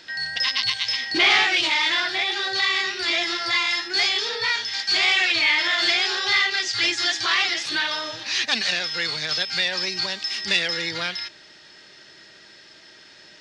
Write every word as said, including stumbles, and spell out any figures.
Mary had a little lamb, little lamb, little lamb. Mary had a little lamb, whose fleece was white as snow. And everywhere that Mary went, Mary went.